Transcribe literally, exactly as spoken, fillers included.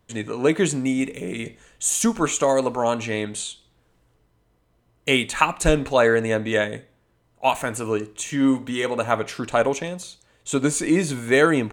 The Lakers need a superstar LeBron James, a top ten player in the N B A offensively to be able to have a true title chance. So this is very important.